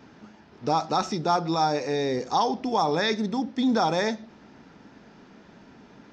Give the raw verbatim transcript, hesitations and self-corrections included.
da, da cidade lá, é Alto Alegre do Pindaré.